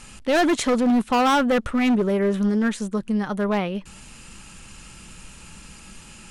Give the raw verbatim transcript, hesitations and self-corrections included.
They are the children who fall out of their perambulators when the nurse is looking the other way.